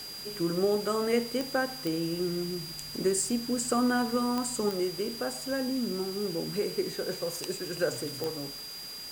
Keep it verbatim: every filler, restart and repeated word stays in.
Tout le monde en est épaté. De six pouces en avance, on dépasse l'alignement. Bon, mais je ne sais pas non.